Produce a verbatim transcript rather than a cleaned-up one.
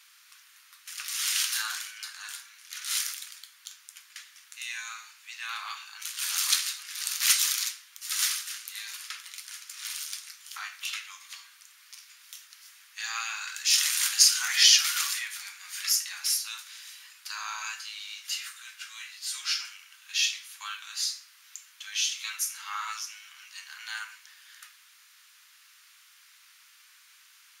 dann ähm, ihr wieder an der achthundert, wenn ihr ein Kilogramm. Ja, ich denke, das reicht schon auf jeden Fall mal fürs Erste, da die Tiefkühltruhe jetzt so schon richtig voll ist, durch die ganzen Hasen und den anderen